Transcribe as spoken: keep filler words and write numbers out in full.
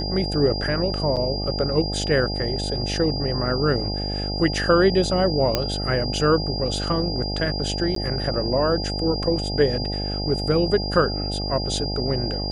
me through a paneled hall up an oak staircase and showed me my room, which, hurried as I was, I observed was hung with tapestry and had a large four-post bed with velvet curtains opposite the window.